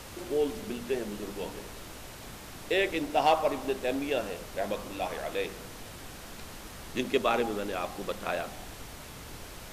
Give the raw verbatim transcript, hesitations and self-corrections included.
बोल मिलते हैं बुजुर्गों में। एक इंतहा पर इब्न तैमिया है रहमतुल्लाह अलैह, जिनके बारे में मैंने आपको बताया।